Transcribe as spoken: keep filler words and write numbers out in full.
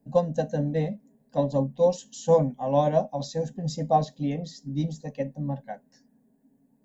Compte també que els autors són alhora els seus principals clients dins d'aquest mercat.